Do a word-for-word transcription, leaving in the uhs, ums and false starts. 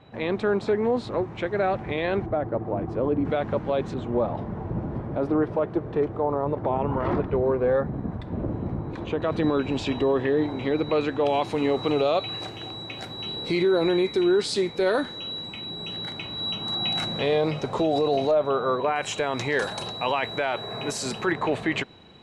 and turn signals. Oh, check it out. And backup lights, L E D backup lights as well. Has the reflective tape going around the bottom, around the door there. Check out the emergency door here. You can hear the buzzer go off when you open it up. Heater underneath the rear seat there. And the cool little lever or latch down here. I like that. This is a pretty cool feature.